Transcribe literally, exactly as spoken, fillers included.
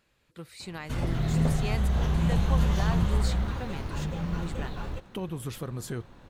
Profissionais e especiais da qualidade dos equipamentos. Luís Branco. Todos os farmacêuticos.